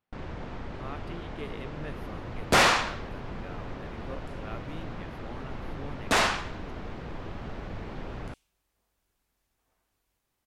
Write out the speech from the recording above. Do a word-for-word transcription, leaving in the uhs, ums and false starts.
ޕާޓީގެ އެންމެ ފަހުގެ ތަކާތަކުގައި އަމެރިކޮށް ރަވީންގެ ފޯނަށް ފޯނެއް ގަތުމަށް